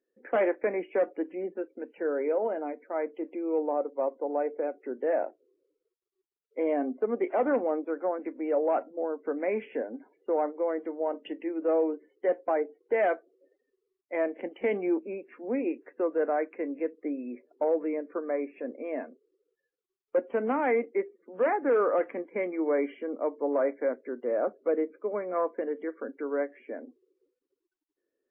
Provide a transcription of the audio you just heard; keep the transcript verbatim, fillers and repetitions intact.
try to finish up the Jesus material, and I tried to do a lot about the life after death. And some of the other ones are going to be a lot more information, so I'm going to want to do those step by step and continue each week so that I can get the all the information in. But tonight, it's rather a continuation of the life after death, but it's going off in a different direction.